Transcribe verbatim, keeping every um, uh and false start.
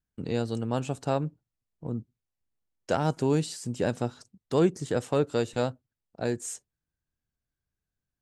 eher so eine Mannschaft haben. Und dadurch sind die einfach deutlich erfolgreicher als